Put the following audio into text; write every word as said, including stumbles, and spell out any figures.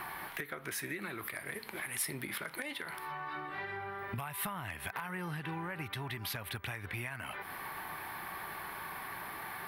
Take out the C D and I look at it, and it's in B flat major. By five, Ariel had already taught himself to play the piano.